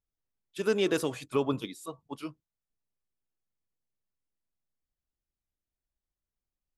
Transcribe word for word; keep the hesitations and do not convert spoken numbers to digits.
시드니에 대해서 혹시 들어본 적 있어? 호주?